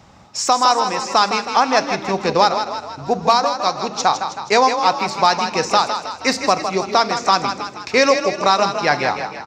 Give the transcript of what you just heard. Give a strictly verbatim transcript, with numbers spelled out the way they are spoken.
समारोह में शामिल अन्य अतिथियों के द्वारा गुब्बारों का गुच्छा एवं आतिशबाजी के साथ इस प्रतियोगिता में शामिल खेलों को प्रारंभ किया गया।